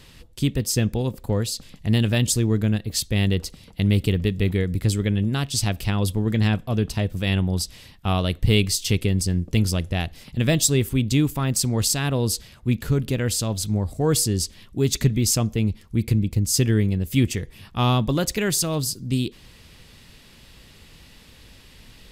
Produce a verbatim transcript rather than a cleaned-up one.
Keep it simple, of course, and then eventually we're going to expand it and make it a bit bigger, because we're going to not just have cows, but we're going to have other type of animals uh, like pigs, chickens, and things like that. And eventually, if we do find some more saddles, we could get ourselves more horses, which could be something we can be considering in the future. Uh, but let's get ourselves the